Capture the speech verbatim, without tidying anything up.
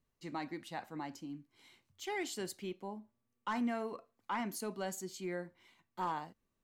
to my group chat for my team. Cherish those people. I know I am so blessed this year. Uh,